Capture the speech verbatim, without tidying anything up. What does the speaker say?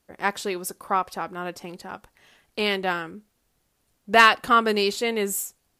Actually, it was a crop top, not a tank top. And um, that combination is